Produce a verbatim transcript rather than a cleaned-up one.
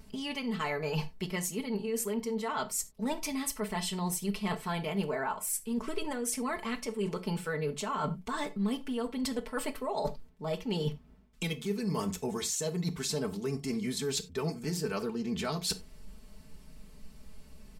You didn't hire me because you didn't use LinkedIn Jobs. LinkedIn has professionals you can't find anywhere else, including those who aren't actively looking for a new job, but might be open to the perfect role, like me. In a given month, over seventy percent of LinkedIn users don't visit other leading job sites.